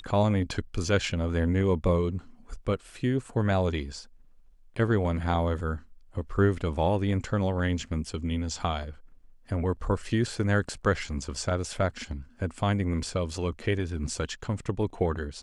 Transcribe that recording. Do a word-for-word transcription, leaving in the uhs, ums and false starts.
Colony took possession of their new abode with but few formalities. Everyone, however, approved of all the internal arrangements of Nina's hive, and were profuse in their expressions of satisfaction at finding themselves located in such comfortable quarters.